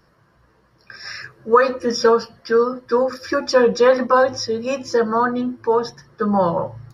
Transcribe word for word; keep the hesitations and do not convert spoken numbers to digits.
Wait till those two, two future jailbirds read the Morning Post tomorrow.